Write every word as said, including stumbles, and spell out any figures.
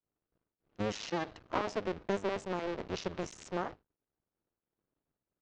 You should also be business-minded. You should be smart.